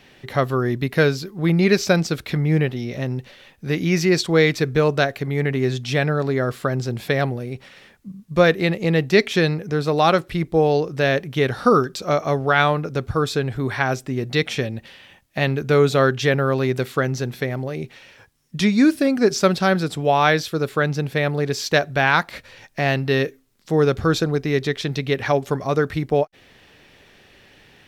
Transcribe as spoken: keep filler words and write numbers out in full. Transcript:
recovery, because we need a sense of community, and the easiest way to build that community is generally our friends and family. But in, in addiction, there's a lot of people that get hurt uh, around the person who has the addiction, and those are generally the friends and family. Do you think that sometimes it's wise for the friends and family to step back and uh, for the person with the addiction to get help from other people?